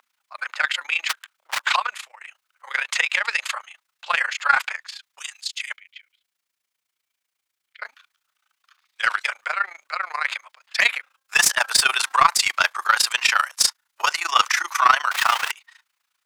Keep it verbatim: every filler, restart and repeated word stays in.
Them texter means we're coming for you. We're going to take everything from you. Players, draft picks, wins, championships. Okay? Never done better, better than what I came up with. Take it. This episode is brought to you by Progressive Insurance. Whether you love true crime or comedy,